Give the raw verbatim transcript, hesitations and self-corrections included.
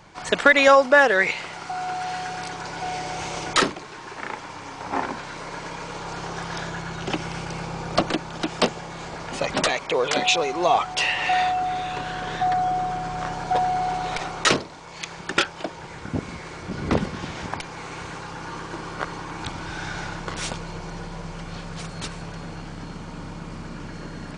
It's a pretty old battery. Looks like the back door is actually locked.